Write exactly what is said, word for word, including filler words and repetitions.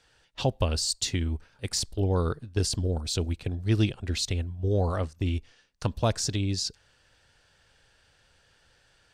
help us to explore this more so we can really understand more of the complexities.